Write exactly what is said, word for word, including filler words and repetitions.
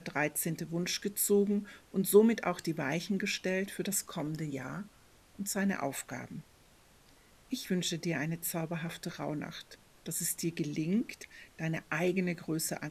dreizehnte Wunsch gezogen und somit auch die Weichen gestellt für das kommende Jahr und seine Aufgaben. Ich wünsche dir eine zauberhafte Rauhnacht, dass es dir gelingt, deine eigene Größe